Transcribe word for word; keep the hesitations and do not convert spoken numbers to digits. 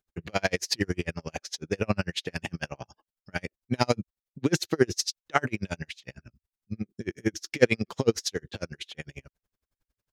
by Siri and Alexa. They don't understand him at all, right? Now, Whisper is starting to understand him. It's getting closer to understanding him.